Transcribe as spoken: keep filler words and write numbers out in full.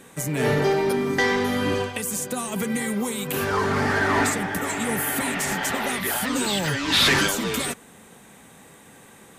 Isn't it? It's the start of a new week, so put your feet to that floor.